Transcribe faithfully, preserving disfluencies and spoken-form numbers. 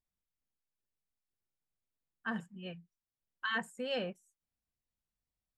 Así es, así es.